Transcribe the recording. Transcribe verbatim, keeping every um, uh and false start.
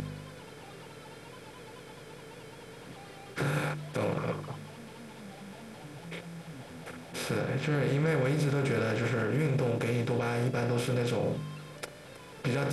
懂了。是，就是因为我一直都觉得，就是运动给你多巴胺，一般都是那种比较